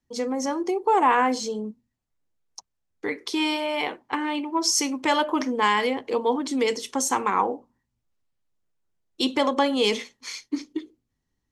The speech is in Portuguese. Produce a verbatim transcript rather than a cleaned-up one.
mas eu não tenho coragem. Porque, ai, não consigo. Pela culinária, eu morro de medo de passar mal. E pelo banheiro.